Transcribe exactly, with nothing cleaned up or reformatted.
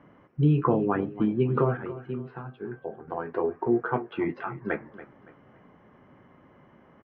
呢個位置應該係尖沙咀河內道高級住宅明明